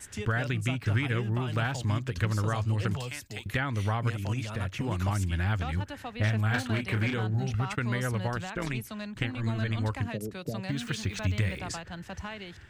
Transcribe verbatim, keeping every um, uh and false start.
Bradley B. Cavito ruled last month that Governor Ralph Northam can't take down the Robert E. Lee statue on Monument Avenue. And last week, Cavito ruled Richmond Mayor LeVar Stoney can't remove any more control for sixty days.